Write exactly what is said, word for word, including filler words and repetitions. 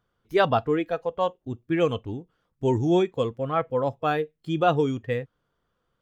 এতিয়া বাতৰি কাকতত উৎপীড়নতো পঢ়ুৱৈ কল্পনাৰ পৰশ পাই কি বা হৈ উঠে